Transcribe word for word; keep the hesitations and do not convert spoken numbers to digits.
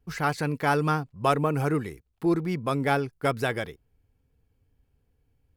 शासनकालमा बर्मनहरूले पूर्वी बङ्गाल कब्जा गरे।